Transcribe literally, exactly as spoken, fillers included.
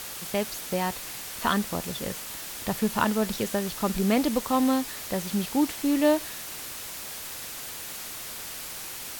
Selbstwert verantwortlich ist. Dafür verantwortlich ist, dass ich Komplimente bekomme, dass ich mich gut fühle